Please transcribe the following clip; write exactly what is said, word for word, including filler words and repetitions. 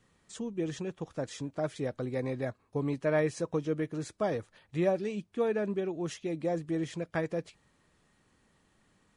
suv berishini to'xtatishni tavsiya qilgan edi. Qo'mita raisi Qo'jabek Rispayev deyarli ikki oydan beri O'shga gaz berishni qayta